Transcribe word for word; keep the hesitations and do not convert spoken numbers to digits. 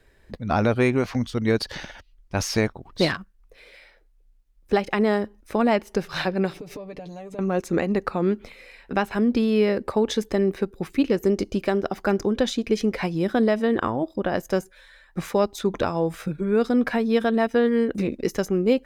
In aller Regel funktioniert das sehr gut. Ja. Vielleicht eine vorletzte Frage noch, bevor wir dann langsam mal zum Ende kommen. Was haben die Coaches denn für Profile? Sind die ganz auf ganz unterschiedlichen Karriereleveln auch? Oder ist das bevorzugt auf höheren Karriereleveln? Wie ist das ein Weg?